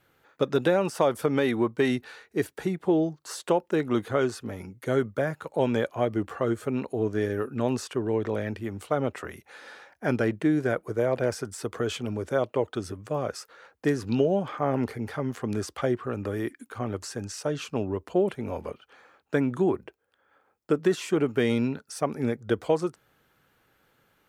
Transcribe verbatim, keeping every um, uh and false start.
But the downside for me would be if people stop their glucosamine, go back on their ibuprofen or their non-steroidal anti-inflammatory, and they do that without acid suppression and without doctor's advice, there's more harm can come from this paper and the kind of sensational reporting of it than good. That this should have been something that deposits